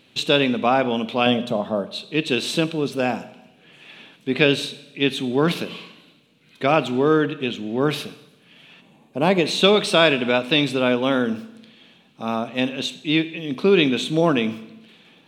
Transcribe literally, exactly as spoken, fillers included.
studying the Bible and applying it to our hearts. It's as simple as that, because it's worth it. God's word is worth it. And I get so excited about things that I learn, uh, and including this morning,